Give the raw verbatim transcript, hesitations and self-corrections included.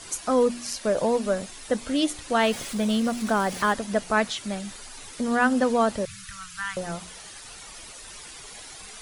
His oaths were over. The priest wiped the name of God out of the parchment and wrung the water into a vial.